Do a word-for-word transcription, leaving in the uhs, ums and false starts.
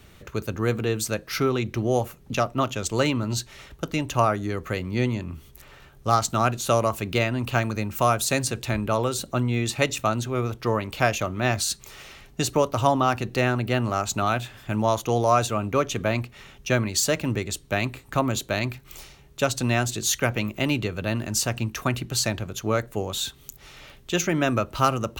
with the derivatives that truly dwarf not just Lehman's, but the entire European Union. Last night it sold off again and came within five cents of ten dollars on news hedge funds were withdrawing cash en masse. This brought the whole market down again last night, and whilst all eyes are on Deutsche Bank, Germany's second biggest bank, Commerzbank, just announced it's scrapping any dividend and sacking twenty percent of its workforce. Just remember, part of the